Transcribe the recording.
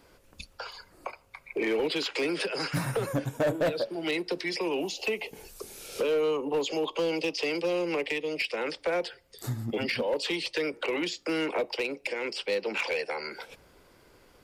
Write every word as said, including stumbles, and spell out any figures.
Ja, das klingt im ersten Moment ein bisschen lustig. Äh, was macht man im Dezember? Man geht ins Strandbad und schaut sich den größten Adventkranz weit und breit an.